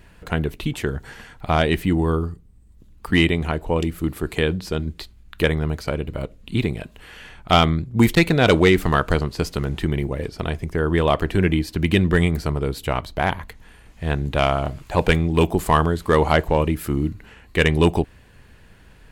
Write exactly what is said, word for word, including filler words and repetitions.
kind of teacher. Uh, if you were creating high-quality food for kids and getting them excited about eating it. Um, we've taken that away from our present system in too many ways, and I think there are real opportunities to begin bringing some of those jobs back and uh, helping local farmers grow high-quality food, getting local